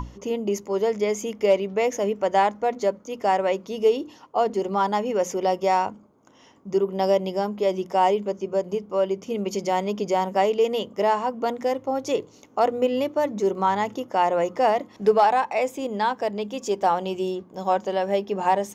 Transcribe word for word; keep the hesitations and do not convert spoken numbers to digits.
Polythene disposal जैसी carry bag सभी पदार्थ पर जब्ती कार्रवाई की गई और जुर्माना भी वसूला गया। दुर्ग नगर निगम के अधिकारी प्रतिबंधित पॉलीथीन बेचे जाने की जानकारी लेने ग्राहक बनकर पहुंचे और मिलने पर जुर्माना की कार्रवाई कर दोबारा ऐसी ना करने की चेतावनी दी। गौरतलब है कि भारत